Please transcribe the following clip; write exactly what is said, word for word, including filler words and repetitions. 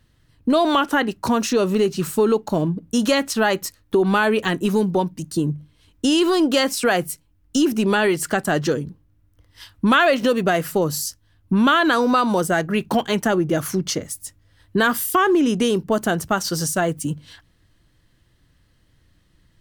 No matter the country or village you follow come, e get right to marry and even born pikin. E even gets right if the marriage scatter join. Marriage no be by force. Man and woman must agree, can't enter with their full chest. Now family dey important pass for society.